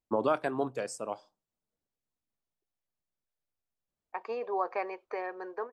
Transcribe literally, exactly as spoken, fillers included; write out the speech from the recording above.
الموضوع كان ممتع الصراحة. اكيد، وكانت من ضمن